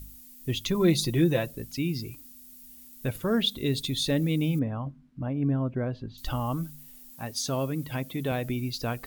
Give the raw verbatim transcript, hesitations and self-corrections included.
There's two ways to do that that's easy. The first is to send me an email. My email address is tom at solving type two diabetes dot